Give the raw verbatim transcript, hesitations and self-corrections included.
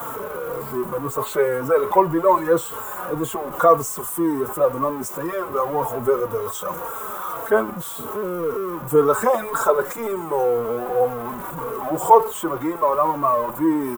בנוסח שזה, לכל וילון יש איזשהו קו סופי יצא הוילון מסתיים והרוח עוברת דרך שם. כן? ולכן חלקים או רוחות שמגיעים מהעולם המערבי